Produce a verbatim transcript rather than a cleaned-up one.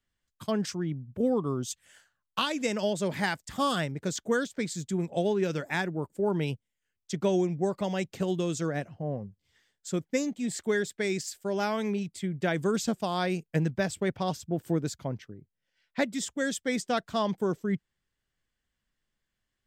country borders. I then also have time, because Squarespace is doing all the other ad work for me, to go and work on my Killdozer at home. So thank you, Squarespace, for allowing me to diversify in the best way possible for this country. Head to squarespace dot com for a free